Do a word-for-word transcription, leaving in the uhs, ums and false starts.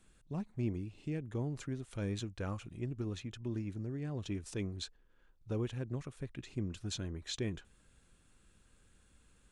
Like Mimi, he had gone through the phase of doubt and inability to believe in the reality of things, though it had not affected him to the same extent.